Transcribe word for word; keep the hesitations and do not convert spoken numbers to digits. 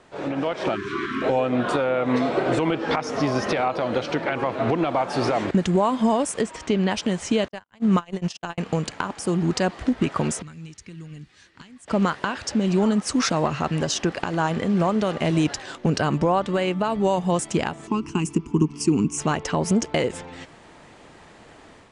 Und in Deutschland. Und ähm, somit passt dieses Theater und das Stück einfach wunderbar zusammen. Mit Warhorse ist dem National Theatre ein Meilenstein und absoluter Publikumsmagnet gelungen. eins Komma acht Millionen Zuschauer haben das Stück allein in London erlebt. Und am Broadway war Warhorse die erfolgreichste Produktion zweitausendelf.